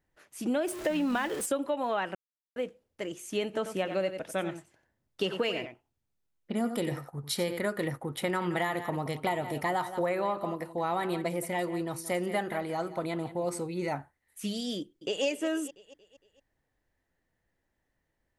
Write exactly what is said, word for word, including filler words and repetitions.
Si no estoy mal, son como alrededor de trescientos y algo de personas que juegan. Creo que lo escuché, creo que lo escuché nombrar, como que claro, que cada juego como que jugaban y en vez de ser algo inocente, en realidad ponían en juego su vida. Sí, e- eso es